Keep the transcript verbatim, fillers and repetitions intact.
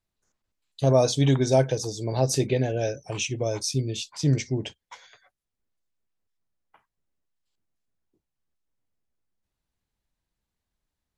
Aber als wie du gesagt hast, also man hat es hier generell eigentlich überall ziemlich, ziemlich gut.